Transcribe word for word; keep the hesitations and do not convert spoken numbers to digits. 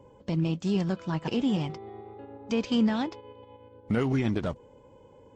Ben made you look like an idiot. Did he not? No, we ended up